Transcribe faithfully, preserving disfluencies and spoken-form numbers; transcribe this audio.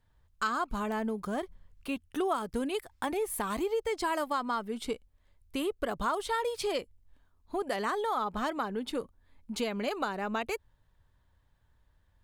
આ ભાડાનું ઘર કેટલું આધુનિક અને સારી રીતે જાળવવામાં આવ્યું છે, તે પ્રભાવશાળી છે! હું દલાલનો આભાર માનું છું, જેમણે મારા માટે